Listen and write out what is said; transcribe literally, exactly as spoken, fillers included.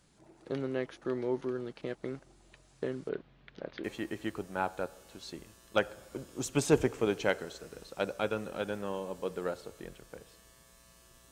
in the next room over in the camping bin, but that's it. If you if you could map that to see, like specific for the checkers, that is. I, I don't I don't know about the rest of the interface.